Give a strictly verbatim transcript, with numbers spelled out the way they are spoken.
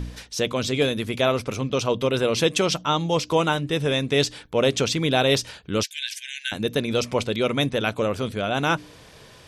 Se consiguió identificar a los presuntos autores de los hechos, ambos con antecedentes por hechos similares, los cuales fueron detenidos posteriormente. La colaboración ciudadana